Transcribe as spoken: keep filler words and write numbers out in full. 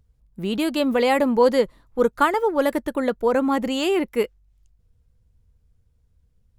Video game விளையாடும்போது ஒரு கனவு உலகத்துக்குள்ள போற மாதிரியே இருக்கு.